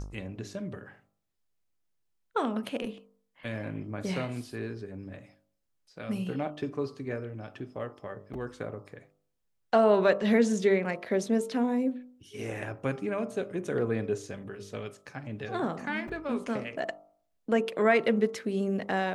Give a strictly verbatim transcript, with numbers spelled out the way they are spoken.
in December. Oh, okay. And my yes. son's is in May. So May. They're not too close together, not too far apart. It works out okay. Oh, but hers is during like Christmas time? Yeah, but you know, it's a, it's early in December, so it's kind of oh, kind of okay. Like right in between uh